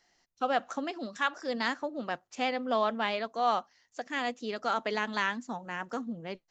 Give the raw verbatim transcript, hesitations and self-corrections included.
เขาแบบเขาไม่หุงข้ามคืนนะ เขาหุงแบบแช่น้ำร้อนไว้ แล้วก็สัก ห้า นาที แล้วก็เอาไปล้าง ๆ สอง น้ำก็หุงได้